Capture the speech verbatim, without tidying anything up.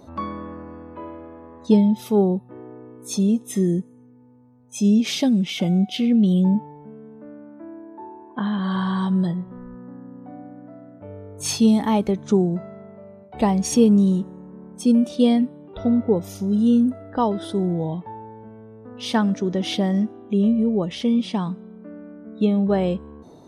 因父及子及圣神之名，阿们。亲爱的主，感谢你今天通过福音告诉我，上主的神临于我身上，因为